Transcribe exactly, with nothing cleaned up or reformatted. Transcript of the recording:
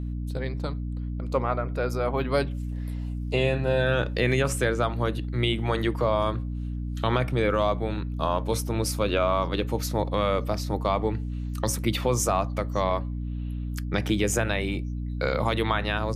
Szerintem. Nem tudom, Ádám, te ezzel hogy vagy? Én, én így azt érzem, hogy míg mondjuk a, a Mac Miller album, a Posthumous vagy a, vagy a Pop Smoke, uh, Pop Smoke album, azok így hozzáadtak a, neki így a zenei uh, hagyományához,